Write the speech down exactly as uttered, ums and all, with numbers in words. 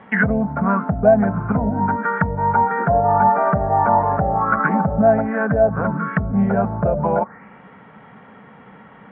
И грустно станет вдруг. Ты с ней, я рядом, и я с тобой.